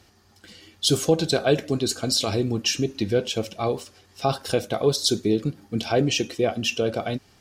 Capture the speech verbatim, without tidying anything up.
So forderte Altbundeskanzler Helmut Schmidt die Wirtschaft auf, Fachkräfte auszubilden und heimische Quereinsteiger einzustellen.